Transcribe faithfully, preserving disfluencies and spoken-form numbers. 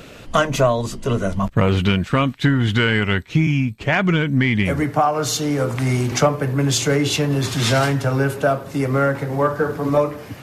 I'm Charles de Ledesma. President Trump Tuesday at a key cabinet meeting. Every policy of the Trump administration is designed to lift up the American worker, promote